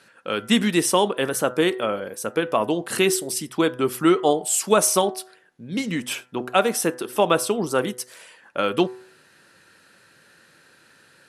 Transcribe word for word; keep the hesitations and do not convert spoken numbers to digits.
Euh, début décembre, elle s'appelle, euh, elle s'appelle pardon, créer son site web de F L E en soixante minutes. Donc avec cette formation, je vous invite euh, donc